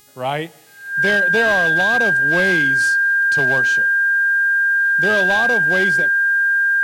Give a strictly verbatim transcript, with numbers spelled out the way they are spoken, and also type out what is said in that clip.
right? There, there are a lot of ways to worship. There are a lot of ways that